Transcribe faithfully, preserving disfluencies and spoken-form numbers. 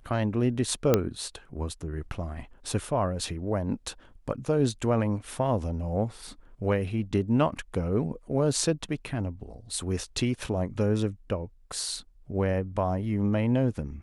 "Kindly disposed," was the reply, so far as he went, but those dwelling farther north, where he did not go, were said to be cannibals, with teeth like those of dogs, whereby you may know them.